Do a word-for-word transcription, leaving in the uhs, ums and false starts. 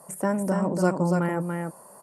Sen daha uzak olmaya